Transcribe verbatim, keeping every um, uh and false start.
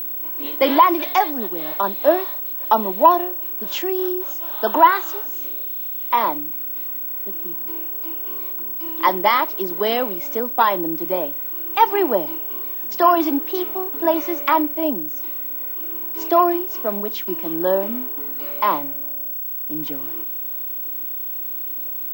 They landed everywhere, on earth, on the water, the trees, the grasses, and the people. And that is where we still find them today. Everywhere. Stories in people, places, and things. Stories from which we can learn and enjoy.